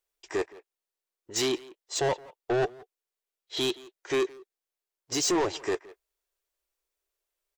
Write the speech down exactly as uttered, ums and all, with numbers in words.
く。じ、しょ、を、ひ、く。辞書を引く。